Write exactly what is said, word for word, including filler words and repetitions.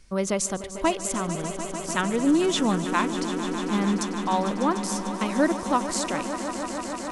As I slept quite soundly, sounder than usual in fact, and all at once I heard a clock strike.